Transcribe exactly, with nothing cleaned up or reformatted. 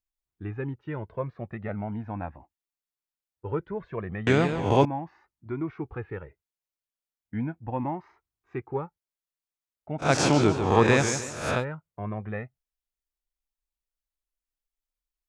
Les amitiés entre hommes sont également mises en avant. Retour sur les meilleures romances de nos shows préférés. Une bromance, c'est quoi? Contraction de brothers en anglais.